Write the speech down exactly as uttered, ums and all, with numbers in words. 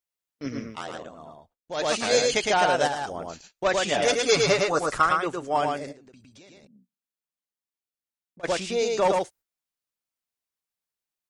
Mm-hmm. I don't know. Well, well she did kick out of that one. Well, she did get hit with kind of one at the beginning. But she did go